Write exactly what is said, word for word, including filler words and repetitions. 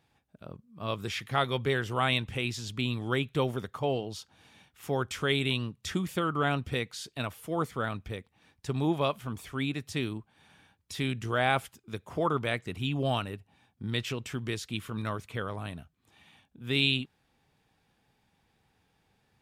uh, of the Chicago Bears, Ryan Pace, is being raked over the coals for trading two third-round picks and a fourth-round pick to move up from three to two to draft the quarterback that he wanted, Mitchell Trubisky from North Carolina. The